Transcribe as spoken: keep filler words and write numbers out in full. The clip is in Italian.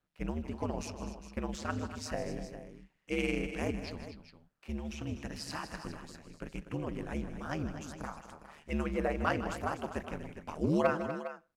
che non ti conoscono, che non sanno chi sei, e peggio, che non sono interessati a quello che sei, perché tu non gliel'hai mai mostrato, e non gliel'hai mai mostrato perché avevi paura